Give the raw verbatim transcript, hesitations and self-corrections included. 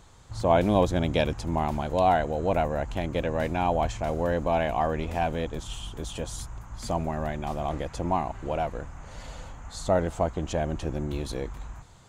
So I knew I was going to get it tomorrow. I'm like, well, all right, well, whatever. I can't get it right now. Why should I worry about it? I already have it. It's, it's just somewhere right now that I'll get tomorrow. Whatever. Started fucking jamming to the music.